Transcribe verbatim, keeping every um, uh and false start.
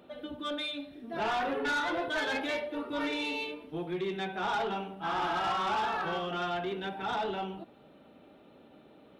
దారుణాలు తలకెత్తుకుని పొగిడిన కాలం ఆ పోరాడిన కాలం